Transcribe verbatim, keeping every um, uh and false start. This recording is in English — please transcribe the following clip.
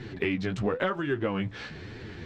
agents wherever you're going.